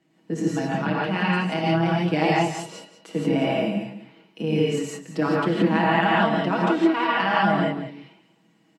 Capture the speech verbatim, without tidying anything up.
This is my podcast, and my guest today is Doctor Pat Allen. Doctor Pat Allen